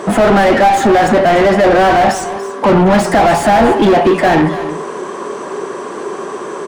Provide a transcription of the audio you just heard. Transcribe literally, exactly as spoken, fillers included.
en forma de cápsulas de paredes delgadas, con muesca basal y apical.